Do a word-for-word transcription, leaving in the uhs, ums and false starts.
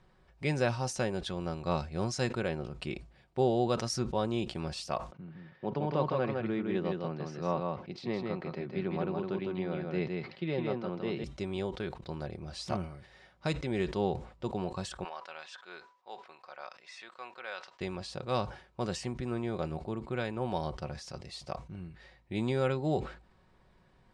現在はっさいの長男がよんさいくらいの時、某大型スーパーに行きました。もともとはかなり古いビルだったのですが、いちねんかけてビル丸ごとリニューアルで綺麗になったので行ってみようということになりました。入ってみるとどこもかしこも新しく、オープンからいっしゅうかんくらいは経っていましたが、まだ新品の匂いが残るくらいの真新しさでした。リニューアル後